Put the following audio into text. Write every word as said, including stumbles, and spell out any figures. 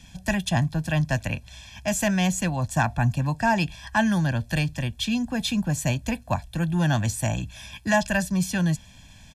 trecentotrentatré. Sms WhatsApp anche vocali al numero tre tre cinque cinque sei tre quattro due nove sei. La trasmissione